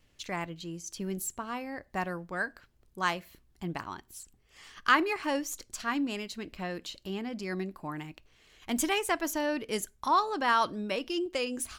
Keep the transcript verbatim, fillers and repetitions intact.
strategies to inspire better work, life, and balance. I'm your host, time management coach, Anna Dearmon Kornick, and today's episode is all about making things